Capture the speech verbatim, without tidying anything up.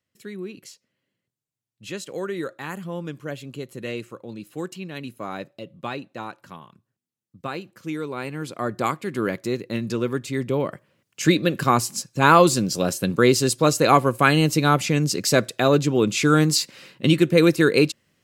three weeks. Just order your at-home impression kit today for only fourteen ninety-five at Byte dot com. Byte clear liners are doctor-directed and delivered to your door. Treatment costs thousands less than braces, plus they offer financing options, accept eligible insurance, and you could pay with your H...